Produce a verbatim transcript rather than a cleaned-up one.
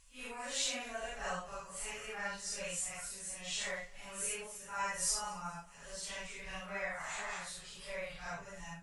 He wore the chamois leather belt buckled tightly around his waist next to his inner shirt, and was able to defy the swell mob that those gentry men wear for treasures which he carried about with him.